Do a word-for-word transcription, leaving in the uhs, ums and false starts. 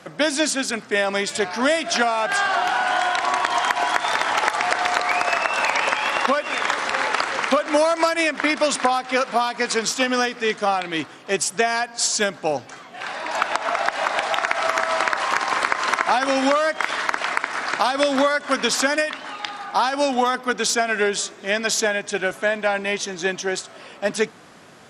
businesses and families, to create jobs, put, put more money in people's pocket, pockets and stimulate the economy. It's that simple. I will work, I will work with the Senate, I will work with the senators in the Senate to defend our nation's interests and to